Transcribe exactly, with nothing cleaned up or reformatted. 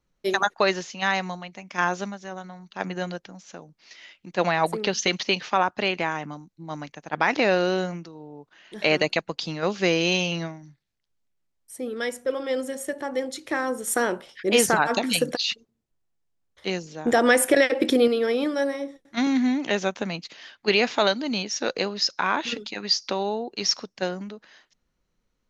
Aquela coisa assim, ah, a mamãe tá em casa, mas ela não tá me dando atenção. Então é algo que eu Sim. sempre tenho que falar pra ele, ah, mam- mamãe tá trabalhando, é, Aham. daqui a pouquinho eu venho. Sim, mas pelo menos você tá dentro de casa, sabe? Ele sabe que você tá. Exatamente. Exato. Ainda mais que ele é pequenininho ainda, né? Uhum, exatamente. Guria, falando nisso, eu es- acho Hum. que eu estou escutando.